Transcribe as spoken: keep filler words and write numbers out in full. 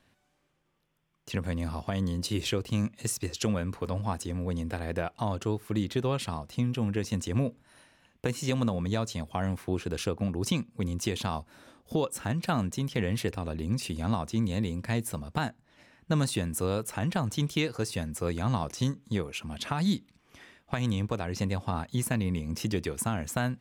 听众朋友您好，欢迎您继续收听 S B S 中文普通话节目为您带来的澳洲福利知多少听众热线节目。本期节目呢，我们邀请华人服务社的社工卢静为您介绍，或残障津贴人士到了领取养老金年龄该怎么办？那么选择残障津贴和选择养老金又有什么差异？欢迎您拨打热线电话一三零零七九九三二三